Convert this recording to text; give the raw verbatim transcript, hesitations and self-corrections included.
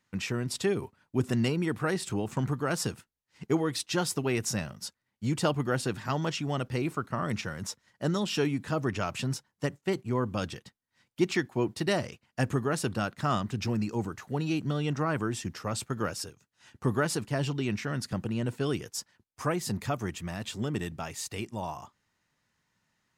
Insurance too, with the Name Your Price tool from Progressive. It works just the way it sounds. You tell Progressive how much you want to pay for car insurance, and they'll show you coverage options that fit your budget. Get your quote today at Progressive dot com to join the over twenty-eight million drivers who trust Progressive. Progressive Casualty Insurance Company and Affiliates. Price and coverage match limited by state law.